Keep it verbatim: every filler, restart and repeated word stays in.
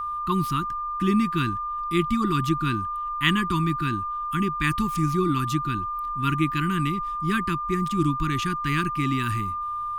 कंसात clinical, aetiological, ॲनाटॉमिकल आणि pathophysiological वर्गीकरणाने या टप्प्यांची रूपरेषा तयार केली आहे.